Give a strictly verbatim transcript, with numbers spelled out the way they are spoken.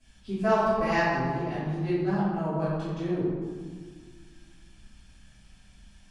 He felt badly, and he did not know what to do.